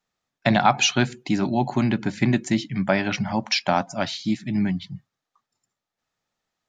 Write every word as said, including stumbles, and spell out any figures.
Eine Abschrift dieser Urkunde befindet sich im Bayerischen Hauptstaatsarchiv in München.